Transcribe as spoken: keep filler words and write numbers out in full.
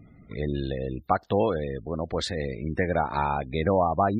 El, el pacto, eh, bueno, pues eh, integra a Geroa Bai,